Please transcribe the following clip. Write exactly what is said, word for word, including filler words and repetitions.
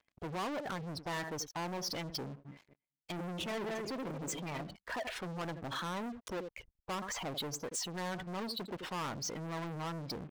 The wallet on his back was almost empty, and he carried a stick in his hand, cut from one of the high, thick box hedges that surround most of the farms in Lower Normandy.